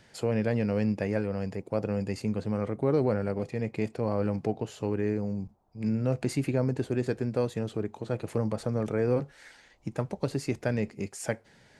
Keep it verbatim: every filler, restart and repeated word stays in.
Pasó en el año noventa y algo, noventa y cuatro, noventa y cinco, si mal no recuerdo. Bueno, la cuestión es que esto habla un poco sobre un, no específicamente sobre ese atentado, sino sobre cosas que fueron pasando alrededor. Y tampoco sé si es tan ex- exacto.